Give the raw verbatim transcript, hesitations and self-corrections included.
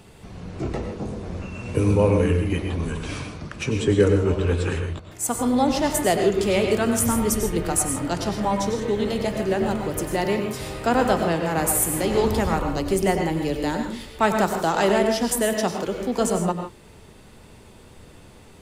Ünvan verdi, getirmədi. Kimsə gəlib ötürəcək. Saxlanılan şəxslər ölkəyə İran İslam Respublikasından qaçaqmalçılıq yolu ilə gətirilən narkotikləri Qaradağ rayon ərazisində yol kənarında gizlənilən yerdən paytaxtda ayrı-ayrı şəxslərə çatdırıb pul qazanmaq